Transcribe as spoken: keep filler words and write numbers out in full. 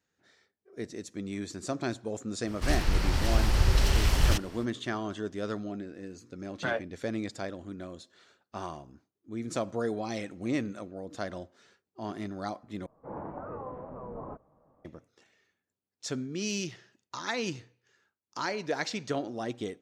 it's it's been used, and sometimes both in the same event. Maybe one is determined a women's challenger, the other one is the male champion right. defending his title. Who knows? Um, we even saw Bray Wyatt win a world title on, in route, you know. To me, I I actually don't like it